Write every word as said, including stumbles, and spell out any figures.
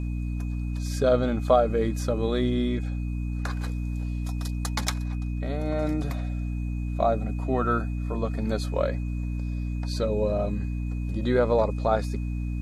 seven and five eighths, I believe, and five and a quarter for looking this way. So um, you do have a lot of plastic